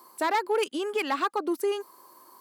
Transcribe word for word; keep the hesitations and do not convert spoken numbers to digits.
ᱥᱟᱨᱟ ᱜᱷᱩᱲᱤ ᱤᱧ ᱜᱮ ᱞᱟᱦᱟ ᱠᱚ ᱫᱩᱥᱤᱭᱤᱧ ᱾